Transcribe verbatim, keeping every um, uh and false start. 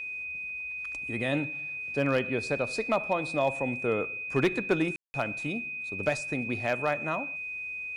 You again generate your set of sigma points now from the predicted belief time t, so the best thing we have right now.